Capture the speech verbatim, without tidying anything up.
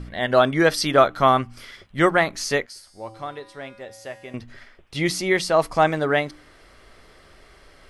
And on U F C dot com, you're ranked sixth, while Condit's ranked at second. Do you see yourself climbing the ranks?